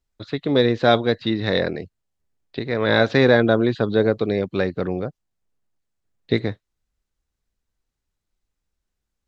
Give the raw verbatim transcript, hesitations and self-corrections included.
उसी की मेरे हिसाब का चीज़ है या नहीं। ठीक है, मैं ऐसे ही रैंडमली सब जगह तो नहीं अप्लाई करूंगा। ठीक है।